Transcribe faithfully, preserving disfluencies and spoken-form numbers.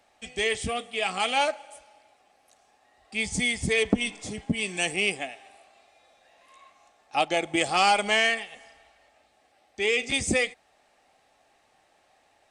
देशों की हालत किसी से भी छिपी नहीं है। अगर बिहार में तेजी से